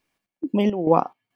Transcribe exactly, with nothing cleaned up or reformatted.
ไม่รู้อะ